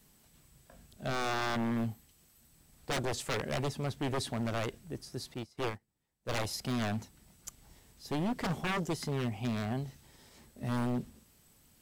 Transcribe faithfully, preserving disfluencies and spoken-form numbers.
um, Douglas fir. Uh, this must be this one that I, it's this piece here that I scanned. So you can hold this in your hand, and